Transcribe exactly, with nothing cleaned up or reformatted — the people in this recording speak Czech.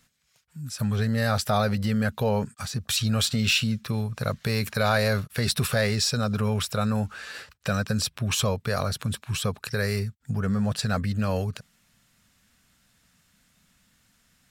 Samozřejmě já stále vidím jako asi přínosnější tu terapii, která je face to face. Na druhou stranu tenhle ten způsob je alespoň způsob, který budeme moci nabídnout.